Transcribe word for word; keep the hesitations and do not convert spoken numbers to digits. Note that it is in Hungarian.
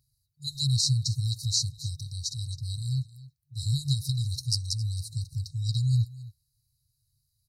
Ingyenesen csak a legfrissebb két adást érhet már el, de ha ingyen feliratkozol az onlinefkart pont hu oldalon,